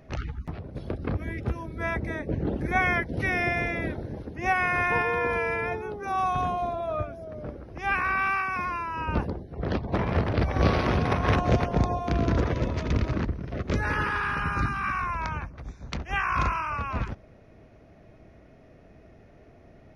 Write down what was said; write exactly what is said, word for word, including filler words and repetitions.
three, two, make it. Great game! Yeah! The Blues! Yeah! Yeah! Yeah!